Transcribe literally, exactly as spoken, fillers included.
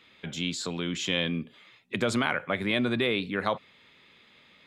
G solution. It doesn't matter. Like at the end of the day, you're helping